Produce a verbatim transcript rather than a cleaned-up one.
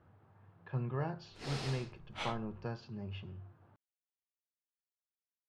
Congrats would make the final destination.